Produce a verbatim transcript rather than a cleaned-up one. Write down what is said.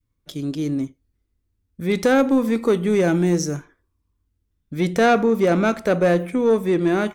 kingine. Vitabu viko juu ya meza. Vitabu vya maktaba ya chuo vimeachwa